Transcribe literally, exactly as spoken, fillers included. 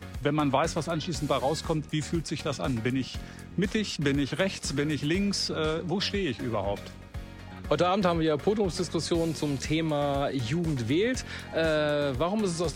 Wenn man weiß, was anschließend bei rauskommt, wie fühlt sich das an? Bin ich mittig, bin ich rechts, bin ich links? Äh, wo stehe ich überhaupt? Heute Abend haben wir Podiumsdiskussionen zum Thema Jugend wählt. Äh, warum ist es aus